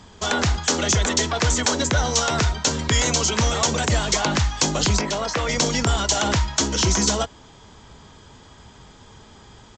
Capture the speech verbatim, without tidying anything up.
Прощай, теперь пока сегодня стала. Ты ему женой, он бродяга. По жизни холостой ему не надо. Жизнь золотая.